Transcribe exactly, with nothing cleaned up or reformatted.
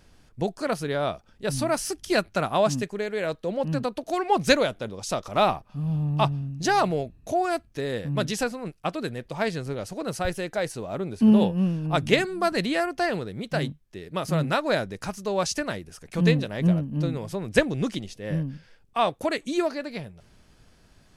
僕からすりゃいやそりゃ好きやったら合わせてくれるやろって思ってたところもゼロやったりとかしたから、うん、あじゃあもうこうやって、うんまあ、実際その後でネット配信するからそこでの再生回数はあるんですけど、うんうんうん、あ現場でリアルタイムで見たいって、うん、まあそれは名古屋で活動はしてないですから、うん、拠点じゃないから、うんうん、というのはその全部抜きにして、うん、あこれ言い訳できへんな